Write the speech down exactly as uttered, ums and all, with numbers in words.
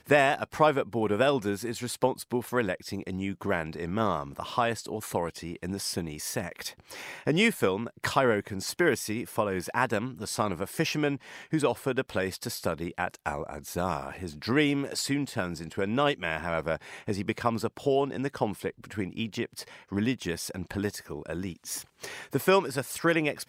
There, a private board of elders is responsible for electing a new Grand Imam, the highest authority in the Sunni sect. A new film, Cairo Conspiracy, follows Adam, the son of a fisherman, who's offered a place to study at Al-Azhar. His dream soon turns into a nightmare, however, as he becomes a pawn in the conflict between Egypt's religious and political elites. The film is a thrilling exploration